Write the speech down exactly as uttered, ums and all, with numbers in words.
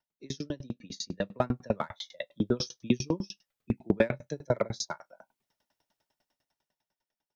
És un edifici de planta baixa i dos pisos i coberta terrassada.